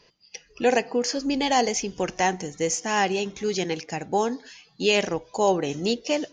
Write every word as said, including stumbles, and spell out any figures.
Los recursos minerales importantes de esta área incluyen el carbón, hierro, cobre, níquel,